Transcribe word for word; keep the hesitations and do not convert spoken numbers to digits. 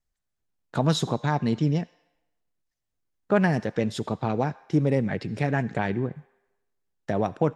คำว่าสุขภาพในที่นี้ก็น่าจะเป็นสุขภาวะที่ไม่ได้หมายถึงแค่ด้านกายด้วยแต่ว่าโพช